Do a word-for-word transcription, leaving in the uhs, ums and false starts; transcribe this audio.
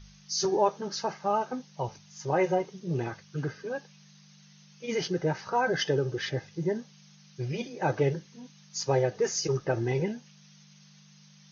Zuordnungsverfahren auf zweiseitigen Märkten geführt, die sich mit der Fragestellung beschäftigen, wie die Agenten zweier disjunkter Mengen